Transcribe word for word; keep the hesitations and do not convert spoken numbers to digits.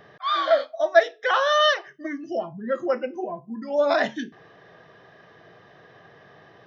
โอ้ my god มึงผัวมึงก็ควรเป็นผัวกูด้วย